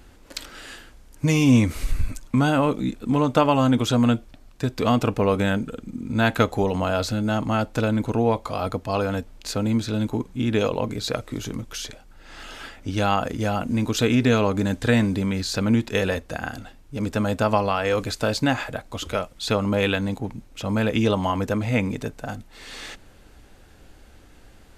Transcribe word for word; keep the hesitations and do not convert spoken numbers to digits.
Niin, mä o, mulla on tavallaan niin semmoinen tietty antropologinen näkökulma ja sen, mä ajattelen niin ruokaa aika paljon, että se on ihmisille niin ideologisia kysymyksiä. Ja, ja niin se ideologinen trendi, missä me nyt eletään ja mitä me ei tavallaan ei oikeastaan edes nähdä, koska se on meille, niin kuin, se on meille ilmaa, mitä me hengitetään.